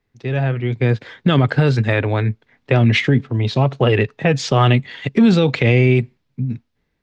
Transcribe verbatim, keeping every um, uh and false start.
Did I have a Dreamcast? No, my cousin had one down the street from me, so I played it. Had Sonic. It was okay.